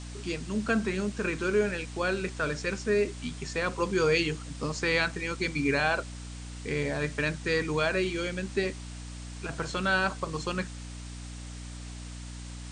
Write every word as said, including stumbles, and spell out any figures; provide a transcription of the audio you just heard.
porque nunca han tenido un territorio en el cual establecerse y que sea propio de ellos. Entonces han tenido que emigrar eh, a diferentes lugares y obviamente las personas cuando son